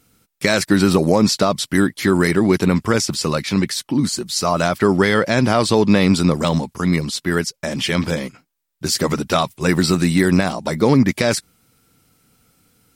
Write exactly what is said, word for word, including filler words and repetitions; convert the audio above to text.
Caskers is a one-stop spirit curator with an impressive selection of exclusive, sought-after, rare, and household names in the realm of premium spirits and champagne. Discover the top flavors of the year now by going to Caskers.